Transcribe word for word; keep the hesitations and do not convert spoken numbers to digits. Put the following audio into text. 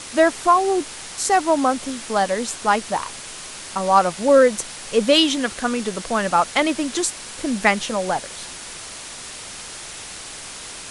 There followed several monthly letters like that. A lot of words, evasion of coming to the point about anything, just conventional letters.